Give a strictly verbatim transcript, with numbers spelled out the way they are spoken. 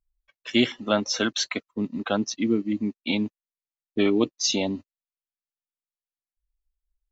Griechenland selbst gefunden, ganz überwiegend in Böotien.